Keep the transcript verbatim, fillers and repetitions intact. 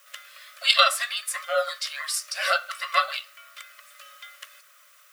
We also need some volunteers to help with the mowing.